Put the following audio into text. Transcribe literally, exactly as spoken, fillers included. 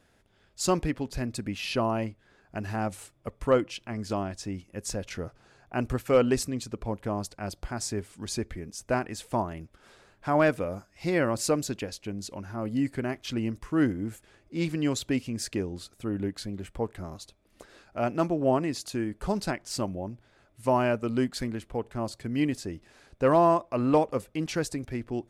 Some people tend to be shy and have approach anxiety, et cetera, and prefer listening to the podcast as passive recipients. That is fine. However, here are some suggestions on how you can actually improve even your speaking skills through Luke's English podcast. Uh, number one is to contact someone via the Luke's English podcast community. There are a lot of interesting people